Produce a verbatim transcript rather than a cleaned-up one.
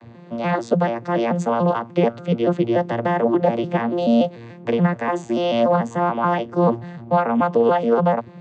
Ya, supaya kalian selalu update video-video terbaru dari kami. Terima kasih. Wassalamualaikum warahmatullahi wabarakatuh.